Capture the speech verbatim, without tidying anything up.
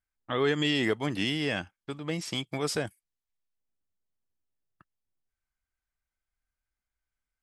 Oi, amiga, bom dia. Tudo bem sim com você?